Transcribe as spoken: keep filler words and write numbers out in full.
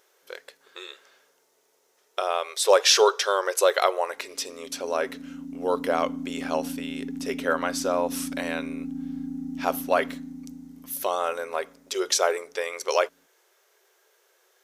Mm. Um, so like short term, it's like I want to continue to like work out, be healthy, take care of myself, and have like fun and like do exciting things. But like